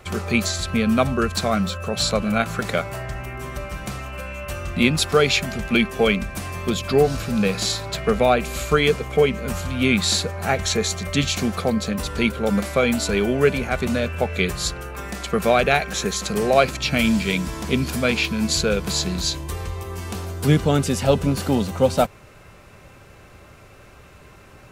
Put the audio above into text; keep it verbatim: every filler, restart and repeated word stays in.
repeated to me a number of times across southern Africa. The inspiration for Blue Point was drawn from this to provide free at the point of use access to digital content to people on the phones they already have in their pockets, to provide access to life-changing information and services. Blue Point is helping schools across Africa